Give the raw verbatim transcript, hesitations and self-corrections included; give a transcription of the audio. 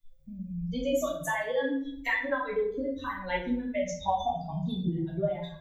จริงๆสนใจเรื่องการที่เราไปดูพืชพันธุ์อะไรที่มันเป็นเฉพาะของท้องถิ่นอยู่แล้วด้วยอะค่ะ